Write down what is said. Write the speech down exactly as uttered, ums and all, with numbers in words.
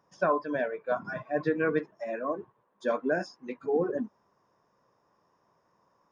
South America. I had dinner with Aaron, Douglas, Nicole, and